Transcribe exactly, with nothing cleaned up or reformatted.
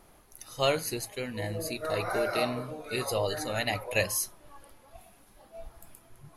Her sister Nancy Ticotin is also an actress.